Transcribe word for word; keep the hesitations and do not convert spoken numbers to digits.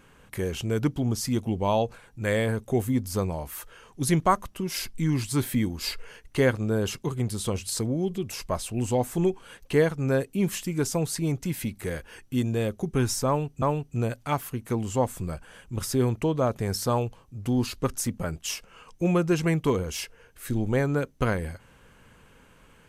na diplomacia global na covid dezanove. Os impactos e os desafios, quer nas organizações de saúde do espaço lusófono, quer na investigação científica e na cooperação não na África lusófona, mereceram toda a atenção dos participantes. Uma das mentoras, Filomena Pereira.